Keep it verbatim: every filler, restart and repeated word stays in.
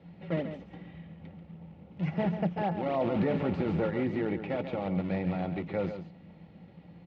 Well, the difference is they're easier to catch on the mainland because